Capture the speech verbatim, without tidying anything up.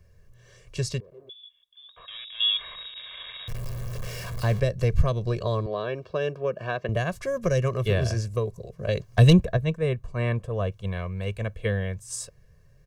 Just to... I bet they probably online planned what happened after, but I don't know if yeah. it was as vocal, right? I think I think they had planned to, like, you know, make an appearance